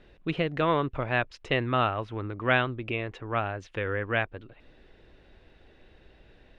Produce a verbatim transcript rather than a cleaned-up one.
We had gone perhaps ten miles when the ground began to rise very rapidly.